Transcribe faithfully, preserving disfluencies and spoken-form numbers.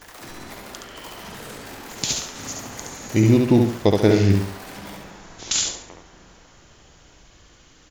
ютуб покажи